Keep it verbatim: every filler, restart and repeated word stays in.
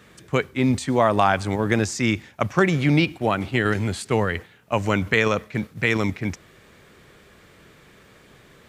put into our lives. And we're going to see a pretty unique one here in the story of when Balaam, Balaam continued.